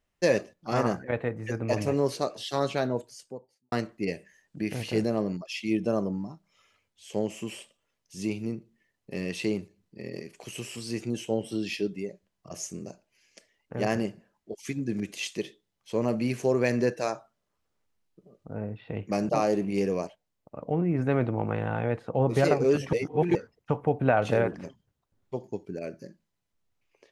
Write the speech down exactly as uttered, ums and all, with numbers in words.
Evet, Ha, aynen. evet evet izledim onu da. Eternal Sunshine of the Spotless Mind diye bir Evet evet. şeyden alınma, şiirden alınma. Sonsuz zihnin e, şeyin e, kusursuz zihnin sonsuz ışığı diye aslında. Evet evet. Yani o film de müthiştir. Sonra V for Vendetta Ee, şey. bende O, ayrı bir yeri var. onu izlemedim ama ya. Evet. O O bir şey ara çok, çok, Özbey çok, öyle çok popülerdi. Evet. çevirdiler. Çok popülerdi.